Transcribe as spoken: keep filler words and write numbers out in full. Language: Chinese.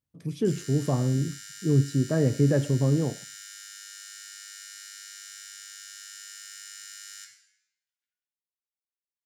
不是厨房用器，但也可以在厨房用。